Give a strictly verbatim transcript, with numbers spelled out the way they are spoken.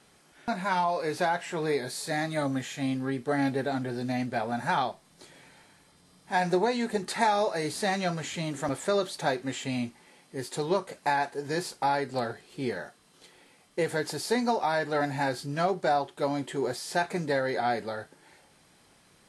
Bell and Howell is actually a Sanyo machine rebranded under the name Bell and Howell. And the way you can tell a Sanyo machine from a Philips type machine is to look at this idler here. If it's a single idler and has no belt going to a secondary idler,